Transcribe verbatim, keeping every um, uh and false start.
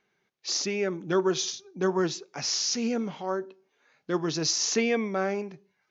Same, there was, there was a same heart. There was a same mind.